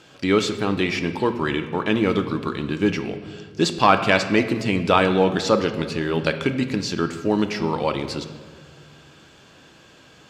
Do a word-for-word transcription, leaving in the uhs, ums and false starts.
the OSIP Foundation Incorporated, or any other group or individual. This podcast may contain dialogue or subject material that could be considered for mature audiences.